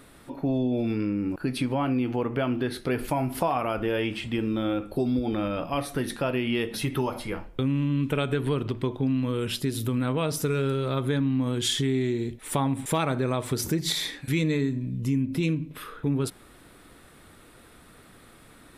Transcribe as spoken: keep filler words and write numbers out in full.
Cu câțiva ani vorbeam despre fanfara de aici din comună. Astăzi care e situația? Într-adevăr, după cum știți dumneavoastră, avem și fanfara de la Fâstâci. Vine din timp, cum vă spun,